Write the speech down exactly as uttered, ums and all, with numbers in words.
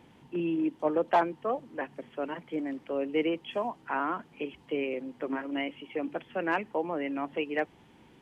y por lo tanto las personas tienen todo el derecho a este, tomar una decisión personal como de no seguir a